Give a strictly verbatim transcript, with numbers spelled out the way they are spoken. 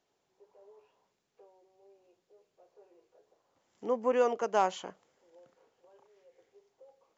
ну буренка даша